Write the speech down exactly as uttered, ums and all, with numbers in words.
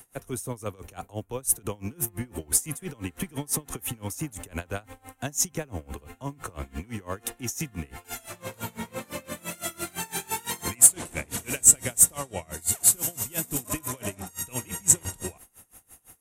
quatre cents avocats en poste dans neuf bureaux situés dans les plus grands centres financiers du Canada, ainsi qu'à Londres, Hong Kong, New York et Sydney. Les secrets de la saga Star Wars seront bientôt dévoilés dans l'épisode trois.